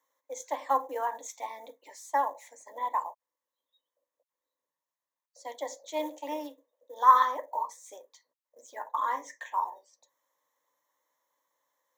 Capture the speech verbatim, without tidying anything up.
is to help you understand yourself as an adult. So just gently lie or sit with your eyes closed.